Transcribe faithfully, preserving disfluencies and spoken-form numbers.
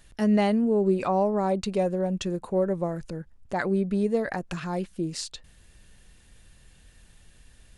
And then will we all ride together unto the court of Arthur, that we be there at the high feast.